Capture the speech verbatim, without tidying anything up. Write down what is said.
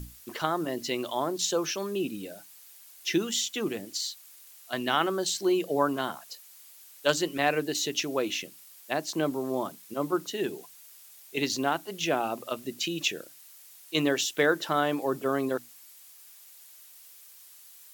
commenting on social media to students, anonymously or not. Doesn't matter the situation. That's number one. Number two, it is not the job of the teacher in their spare time or during their